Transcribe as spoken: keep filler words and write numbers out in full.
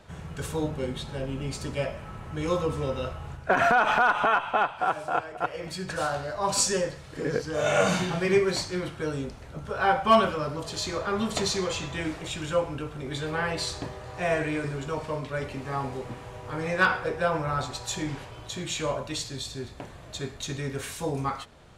the full boost, then he needs to get me other brother and uh, get him to drive it, or Sid. Because uh, I mean, it was it was brilliant. But uh, Bonneville, I'd love to see. I'd love to see what she'd do if she was opened up and it was a nice area and there was no problem breaking down. But I mean, in that at Elmer House, it's too too short a distance to to to do the full match.